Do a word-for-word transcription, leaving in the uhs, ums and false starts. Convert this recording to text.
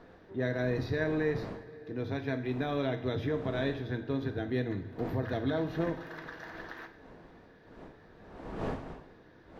y agradecerles que nos hayan brindado la actuación. Para ellos entonces también un, un fuerte aplauso.